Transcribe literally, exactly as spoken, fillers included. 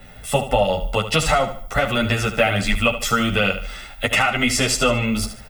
football, but just how prevalent is it then as you've looked through the academy systems,